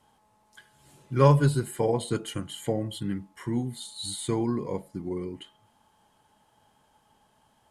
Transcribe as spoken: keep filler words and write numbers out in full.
Love is a force that transforms and improves the soul of the world.